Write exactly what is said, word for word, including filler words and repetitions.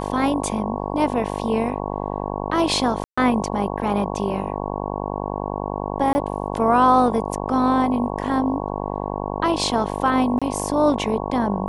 find him, never fear, I shall find my grenadier. But for all that's gone and come, I shall find my soldier dumb.